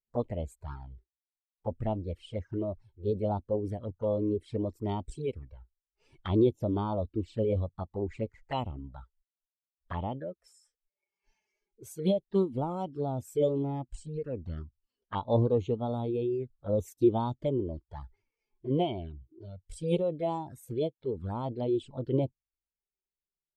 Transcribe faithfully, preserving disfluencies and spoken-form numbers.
Potrestán. Opravdě všechno věděla pouze okolní všemocná příroda. A něco málo tušil jeho papoušek Karamba. Paradox? Světu vládla silná příroda a ohrožovala jej lstivá temnota. Ne, příroda světu vládla již od ne...